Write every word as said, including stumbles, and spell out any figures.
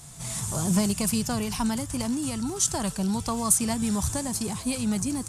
وذلك في إطار الحملات الأمنية المشتركة المتواصلة بمختلف أحياء مدينة